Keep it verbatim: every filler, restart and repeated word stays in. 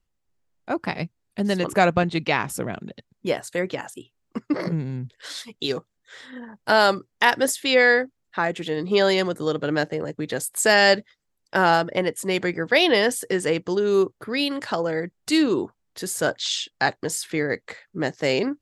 Okay. And then so, it's got a bunch of gas around it. Yes, very gassy. mm. Ew. Um, atmosphere, hydrogen and helium with a little bit of methane, like we just said. Um, and its neighbor Uranus is a blue-green color due to such atmospheric methane.